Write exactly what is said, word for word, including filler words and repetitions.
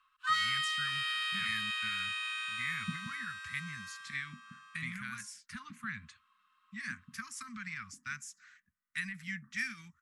dance room. Yeah. And, uh, yeah, we want your opinions, too. And you know what? Tell a friend. Yeah, tell somebody else. That's, and if you do,